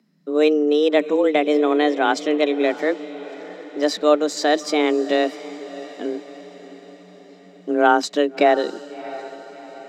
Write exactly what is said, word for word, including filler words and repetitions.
we need a tool that is known as raster calculator. Just go to search and, uh, and raster cal